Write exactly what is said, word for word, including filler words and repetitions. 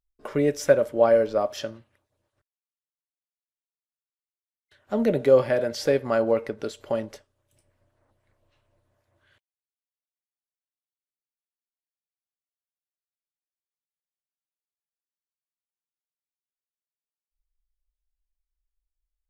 create set of wires option. I'm going to go ahead and save my work at this point.